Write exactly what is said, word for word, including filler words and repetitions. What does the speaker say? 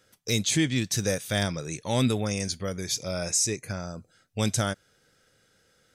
in tribute to that family on the Wayans Brothers uh, sitcom one time.